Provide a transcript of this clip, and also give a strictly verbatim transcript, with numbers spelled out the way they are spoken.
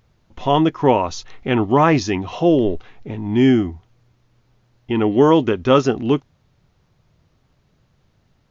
upon the cross and rising whole and new. In a world that doesn't look